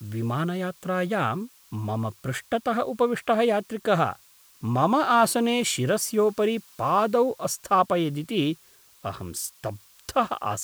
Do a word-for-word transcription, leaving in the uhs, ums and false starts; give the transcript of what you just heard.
विमानयात्रायां मम पृष्ठतः उपविष्टः यात्रिकः मम आसने शिरस्योपरि पादौ अस्थापयदिति अहं स्तब्धः आसम्।